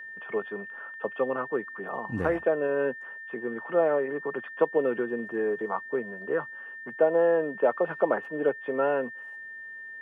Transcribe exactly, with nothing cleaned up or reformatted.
주로 지금 접종을 하고 있고요. 네. 화이자는 지금 코로나십구를 직접 본 의료진들이 맡고 있는데요. 일단은 이제 아까 잠깐 말씀드렸지만